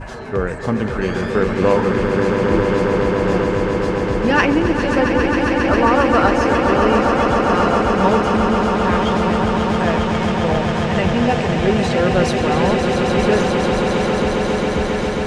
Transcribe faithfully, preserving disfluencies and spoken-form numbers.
You're a content creator for a blog. Yeah, I think it's like a lot of us are really uh, multi-passionate people, and I think that can really serve us well because